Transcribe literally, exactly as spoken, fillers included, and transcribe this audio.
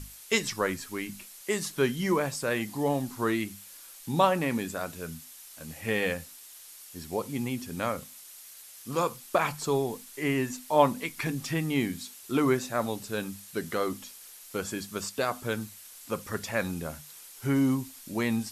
It's race week, it's the U S A Grand Prix. My name is Adam, and here is what you need to know. The battle is on, it continues. Lewis Hamilton, the GOAT, versus Verstappen, the pretender. Who wins